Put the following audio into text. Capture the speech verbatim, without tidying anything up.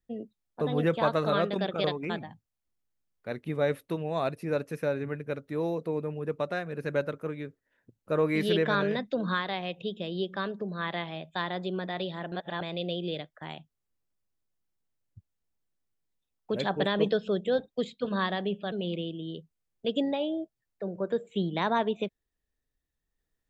हम्म, तो पता नहीं मुझे क्या पता था ना कांड तुम करके करोगी। रखा था। घर की वाइफ तुम हो, हर चीज अच्छे से अरेंजमेंट करती हो, तो, तो मुझे पता है मेरे से बेहतर करोगी। करोगी ये इसलिए काम मैंने। ना तुम्हारा है, ठीक है, ये काम तुम्हारा है, सारा जिम्मेदारी हर बार मैंने नहीं ले रखा है। कुछ भाई कुछ अपना भी तो। तो सोचो, कुछ तुम्हारा भी फर्ज मेरे लिए। लेकिन नहीं, तुमको तो शीला भाभी से